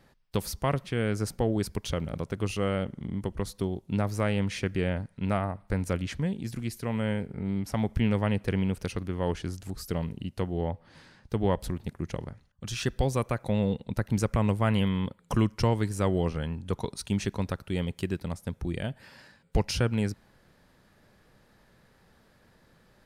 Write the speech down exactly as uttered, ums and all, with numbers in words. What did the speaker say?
to wsparcie zespołu jest potrzebne, dlatego że po prostu nawzajem siebie napędzaliśmy i z drugiej strony samo pilnowanie terminów też odbywało się z dwóch stron i to było, to było absolutnie kluczowe. Oczywiście poza taką, takim zaplanowaniem kluczowych założeń, do, z kim się kontaktujemy, kiedy to następuje, potrzebny jest